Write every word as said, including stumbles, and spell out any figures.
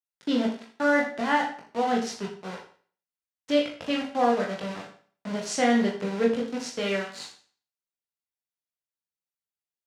He had heard that voice before. Dick came forward again and ascended the rickety stairs.